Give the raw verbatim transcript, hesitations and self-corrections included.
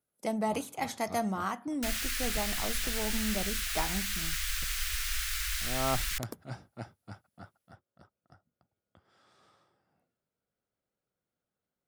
Dem Berichterstatter Martin möchte ich für seinen ausgewogenen Bericht danken.